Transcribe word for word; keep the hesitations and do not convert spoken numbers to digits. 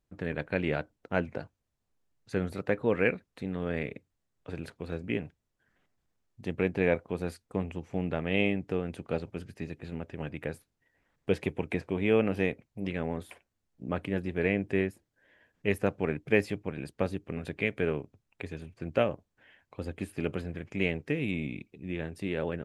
mantener la calidad alta. O sea, no se trata de correr, sino de hacer las cosas bien. Siempre entregar cosas con su fundamento. En su caso, pues que usted dice que son matemáticas, pues que porque escogió, no sé, digamos, máquinas diferentes, esta por el precio, por el espacio y por no sé qué, pero que sea sustentado. Cosa que usted lo presente al cliente y digan, sí, ah, bueno,